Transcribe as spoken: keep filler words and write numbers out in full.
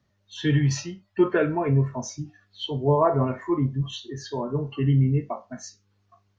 Celui-ci, totalement inoffensif, sombrera dans la folie douce et sera donc éliminé par principe.